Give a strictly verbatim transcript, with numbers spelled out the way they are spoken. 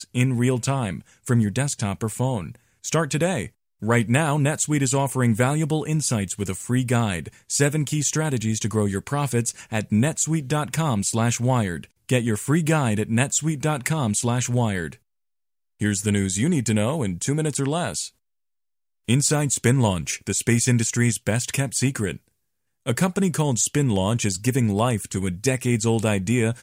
in real time from your desktop or phone. Start today. Right now, NetSuite is offering valuable insights with a free guide, seven key strategies to grow your profits at netsuite.com slash wired. Get your free guide at netsuite.com slash wired. Here's the news you need to know in two minutes or less. Inside Spin Launch, the space industry's best-kept secret. A company called Spin Launch is giving life to a decades-old idea